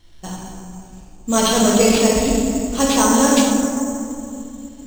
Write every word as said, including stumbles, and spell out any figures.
माझ्या बजेटसाठी हा चांगला